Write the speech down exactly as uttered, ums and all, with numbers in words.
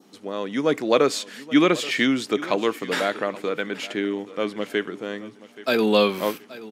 as well. You like let us you let us choose the color for the background for that image too. That was my favorite thing. I love